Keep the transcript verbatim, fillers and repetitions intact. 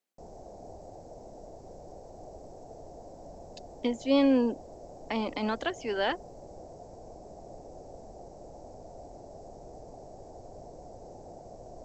Es bien en, en otra ciudad.